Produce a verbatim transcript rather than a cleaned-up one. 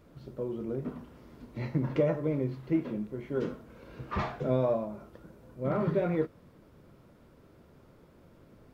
supposedly. And Kathleen is teaching for sure. Uh, when I was down here